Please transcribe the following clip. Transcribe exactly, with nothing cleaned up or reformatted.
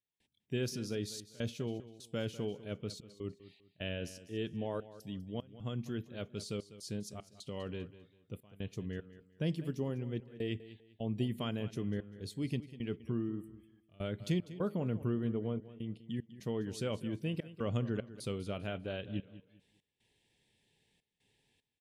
This is a special, special episode as it marks the one hundredth episode since I started the Financial Mirror. Thank you for joining me today on the Financial Mirror as we continue to prove, uh, continue to work on improving the one thing you control yourself. You would think after one hundred episodes I'd have that, you know,